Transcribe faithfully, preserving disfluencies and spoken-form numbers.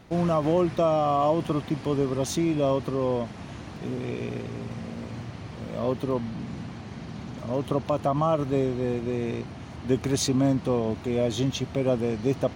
Una volta a otro tipo de Brasil, a otro, eh, a otro, a otro patamar de, de, de, de crescimento que a gente espera de, desta